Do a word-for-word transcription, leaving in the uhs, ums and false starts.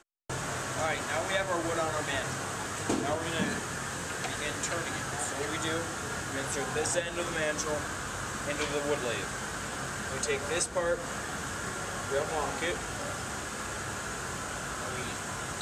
Alright, now we have our wood on our mantle. Now we're going to begin turning it. So what do we do? We insert this end of the mantle into the wood lathe. We take this part, we unlock it,